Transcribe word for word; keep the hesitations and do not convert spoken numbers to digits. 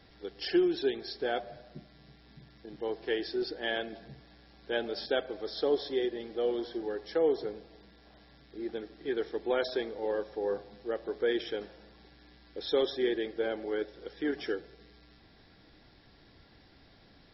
the choosing step in both cases, and then the step of associating those who are chosen, either, either for blessing or for reprobation, associating them with a future.